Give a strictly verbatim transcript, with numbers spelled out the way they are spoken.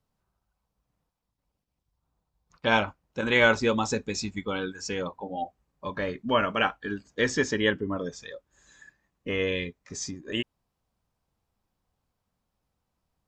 Claro, tendría que haber sido más específico en el deseo, como, ok, bueno, pará, el- ese sería el primer deseo. Eh, que si,